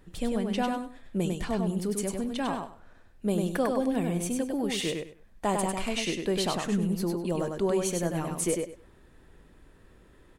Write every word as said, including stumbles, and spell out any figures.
篇文章，每套民族结婚照，每一个温暖人心的故事，大家开始对少数民族有了多一些的了解。